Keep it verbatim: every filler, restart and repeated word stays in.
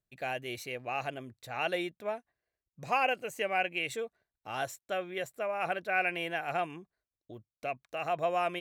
एकादेशे वाहनं चालयित्वा भारतस्य मार्गेषु अस्तव्यस्तवाहनचालनेन अहम् उत्तप्तः भवामि।